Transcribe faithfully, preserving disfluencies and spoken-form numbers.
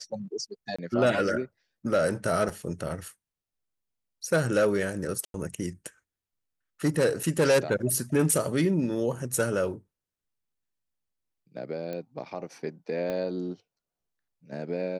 اصلا بالاسم التاني، فاهم لا لا قصدي؟ لا، انت عارف انت عارف سهل اوي يعني اصلا اكيد. في ت... في ثلاثة استنى. بس اتنين صعبين وواحد سهل اوي. نبات بحرف الدال. نبات.